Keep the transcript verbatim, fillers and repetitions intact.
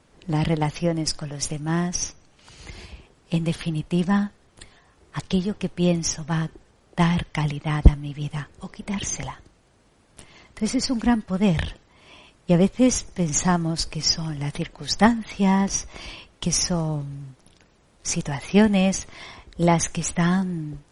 las relaciones con los demás. En definitiva, aquello que pienso va a dar calidad a mi vida o quitársela. Entonces es un gran poder. Y a veces pensamos que son las circunstancias, que son situaciones las que están